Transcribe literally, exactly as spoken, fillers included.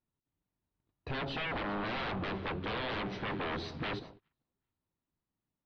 Touching a knob of the door triggers this.